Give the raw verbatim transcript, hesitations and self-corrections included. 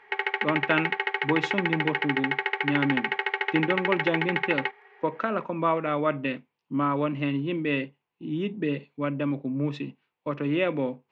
ɗon tan boy songi mbortugu ñaamen tindolngol jannginte ko kala ko mbawɗa wadde ma won heen yimɓe yiɗɓe waddema ko muusi oto yeeɓo